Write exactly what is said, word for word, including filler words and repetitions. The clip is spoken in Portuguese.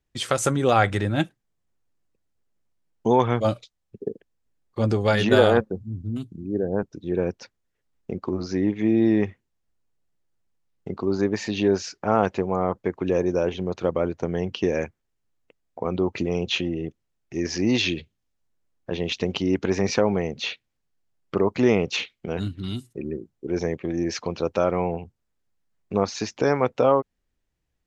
A gente faça milagre, né? Porra, Qua- Quando vai dar. direto, Uhum. direto, direto. Inclusive, inclusive esses dias, ah, tem uma peculiaridade no meu trabalho também que é quando o cliente exige, a gente tem que ir presencialmente pro cliente, né? Uhum. Ele, por exemplo, eles contrataram nosso sistema e tal,